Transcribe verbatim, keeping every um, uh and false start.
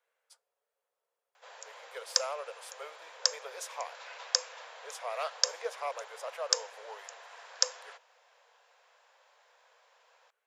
You can get a salad and a smoothie. I mean, look, it's hot. It's hot. I, when it gets hot like this, I try to avoid